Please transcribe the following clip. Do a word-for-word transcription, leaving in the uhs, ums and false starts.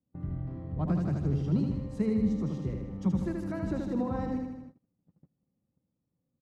私たちと一緒に整備士として直接感謝してもらえる